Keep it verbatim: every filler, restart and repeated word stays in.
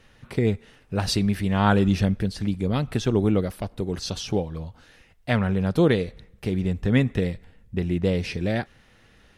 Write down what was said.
che la semifinale di Champions League, ma anche solo quello che ha fatto col Sassuolo, è un allenatore che evidentemente delle idee ce l'ha.